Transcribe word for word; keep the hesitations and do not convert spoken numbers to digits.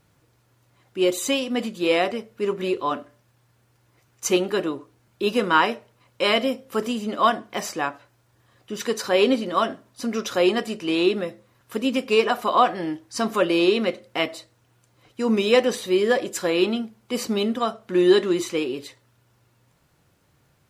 Ved at se med dit hjerte vil du blive ånd. Tænker du, ikke mig, er det, fordi din ånd er slap. Du skal træne din ånd, som du træner dit legeme, fordi det gælder for ånden, som for legemet, at jo mere du sveder i træning, des mindre bløder du i slaget.